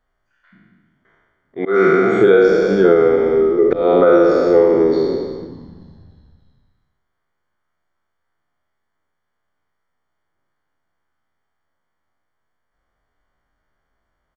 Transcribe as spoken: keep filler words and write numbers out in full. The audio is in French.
Ouais, bouffer l'Asie, euh, en Malaisie, en Indonésie.